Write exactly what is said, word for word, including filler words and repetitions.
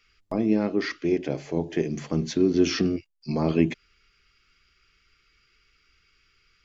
Zwei Jahre später folgte im französischen Marignane.